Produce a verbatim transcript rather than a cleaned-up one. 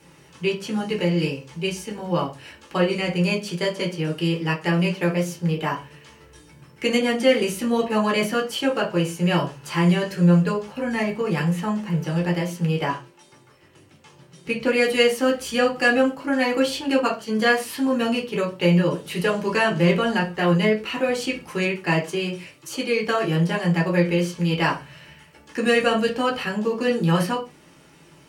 리치몬드 밸리, 리스모어, 벌리나 등의 지자체 지역이 락다운에 들어갔습니다. 그는 현재 리스모어 병원에서 치료받고 있으며 자녀 두 명도 코로나십구 양성 판정을 받았습니다. 빅토리아주에서 지역 감염 코로나십구 신규 확진자 이십 명이 기록된 후 주정부가 멜번 락다운을 팔월 십구일까지 칠 일 더 연장한다고 발표했습니다. 금요일 밤부터 당국은 여섯